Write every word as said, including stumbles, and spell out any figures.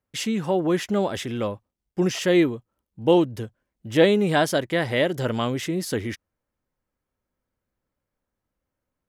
शी हो वैष्णव आशिल्लो, पूण शैव, बौध्द, जैन ह्या सारक्या हेर धर्मांविशीं सहिश्णू आशिल्लो.